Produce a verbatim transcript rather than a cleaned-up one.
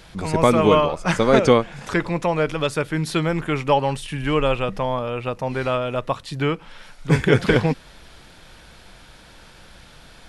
Bon, c'est pas nouveau, bon, ça, ça va et toi? Très content d'être là, bah, ça fait une semaine que je dors dans le studio, là j'attends, euh, j'attendais la, la partie deux, donc euh, très content.